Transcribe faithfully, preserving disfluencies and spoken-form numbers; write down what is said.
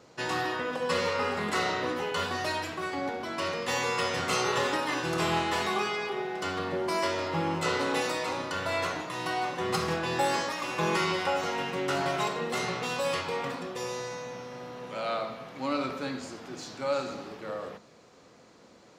One of the things that this does is that there are